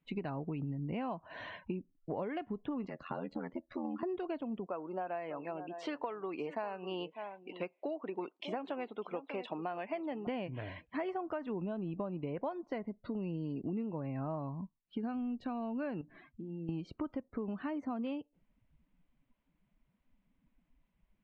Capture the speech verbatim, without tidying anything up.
소식이 나오고 있는데요. 이 원래 보통 이제 가을철에 태풍 한두 개 정도가 우리나라에 영향을 미칠 걸로 예상이 됐고, 그리고 기상청에서도 그렇게 전망을 했는데 네. 하이성까지 오면 이번이 네 번째 태풍이 오는 거예요. 기상청은 이 십 호 태풍 하이선이